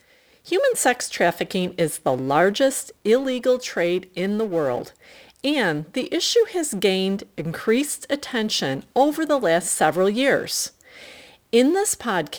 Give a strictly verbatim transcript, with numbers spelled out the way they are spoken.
Human sex trafficking is the largest illegal trade in the world, and the issue has gained increased attention over the last several years. In this podcast,